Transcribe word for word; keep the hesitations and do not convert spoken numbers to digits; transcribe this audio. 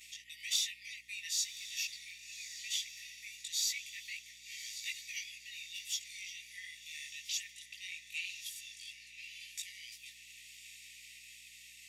The mission might be to seek and destroy. Your mission could be to seek and make it. Think about how many love stories you hear and check to play games for.